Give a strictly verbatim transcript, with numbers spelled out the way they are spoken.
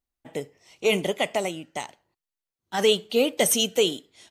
என்று கட்டளையிட்டார். அதை கேட்ட சீத்தை